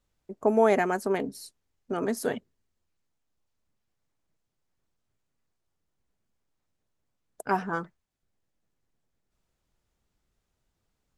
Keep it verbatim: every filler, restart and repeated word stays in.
¿Cómo era más o menos? No me suena. Ajá.